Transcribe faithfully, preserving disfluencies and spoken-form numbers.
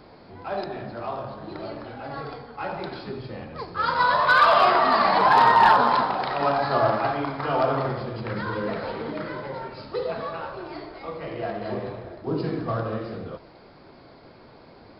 I didn't answer. I'll answer. You I, think, I, think, I think Shin-Chan is there. Oh, I'm sorry. I mean, no, I don't think Shin-Chan is there. Okay, yeah, yeah, yeah. Which incarnation, though?